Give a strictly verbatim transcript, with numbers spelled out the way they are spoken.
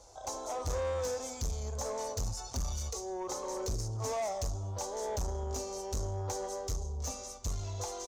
hago herirnos por nuestro amor.